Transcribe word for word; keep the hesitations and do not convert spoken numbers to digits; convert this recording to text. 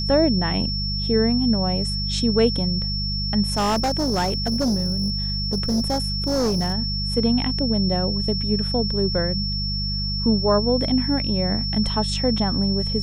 third night, hearing a noise, she wakened, and saw by the light of the moon the Princess Florina sitting at the window with a beautiful bluebird, who warbled in her ear and touched her gently with his